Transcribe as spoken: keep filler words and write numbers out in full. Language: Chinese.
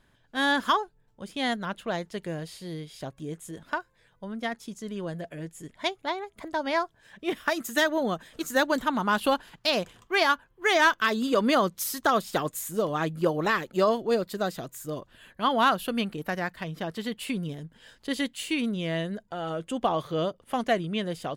嗯、呃，好，我现在拿出来这个是小碟子哈，我们家气质丽文的儿子，嘿，来来，看到没有？因为他一直在问我，一直在问他妈妈说，哎、欸，瑞儿，瑞儿阿姨有没有吃到小瓷藕啊？有啦，有，我有吃到小瓷藕。然后我还有顺便给大家看一下，这是去年，这是去年呃珠宝盒放在里面的小